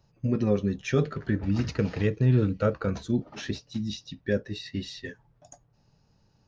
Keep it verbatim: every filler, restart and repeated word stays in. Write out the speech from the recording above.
Мы должны четко предвидеть конкретный результат к концу шестидесяти пятой сессии.